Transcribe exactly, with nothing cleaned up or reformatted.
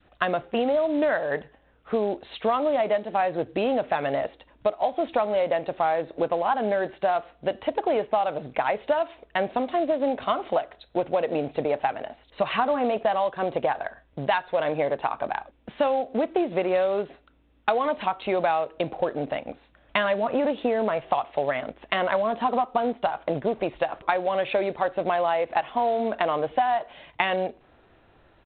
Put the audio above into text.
I'm a female nerd who strongly identifies with being a feminist, but also strongly identifies with a lot of nerd stuff that typically is thought of as guy stuff and sometimes is in conflict with what it means to be a feminist. So how do I make that all come together? That's what I'm here to talk about. So with these videos, I want to talk to you about important things. And I want you to hear my thoughtful rants. And I want to talk about fun stuff and goofy stuff. I want to show you parts of my life at home and on the set. And